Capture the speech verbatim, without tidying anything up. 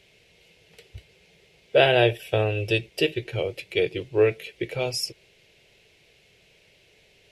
But I found it difficult to get work because